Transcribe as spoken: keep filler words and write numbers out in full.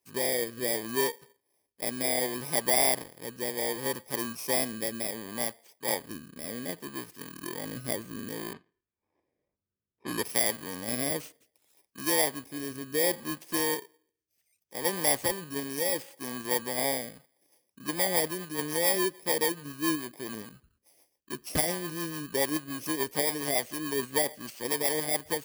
و مرحبا و پریشان و معونت و معونت هزینه پول خردانه هست دیگه وقتی پولشو داد بود که الان مثل دنیا هستن زده دیگه من هدون دنیا یه کارای دیگه بکنیم یه چندی برای گوشه اتاق تحصیل لذت بشه برای هر کس